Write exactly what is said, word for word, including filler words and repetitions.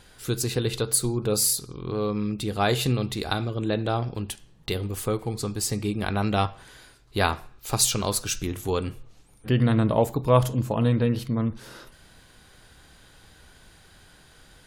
führt sicherlich dazu, dass ähm, die reichen und die ärmeren Länder und deren Bevölkerung so ein bisschen gegeneinander, ja, fast schon ausgespielt wurden. Gegeneinander aufgebracht und vor allen Dingen denke ich, man